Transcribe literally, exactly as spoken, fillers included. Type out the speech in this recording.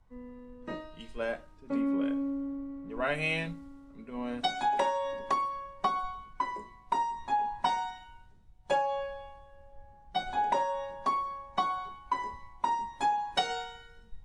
E flat to D flat. Your right hand, I'm doing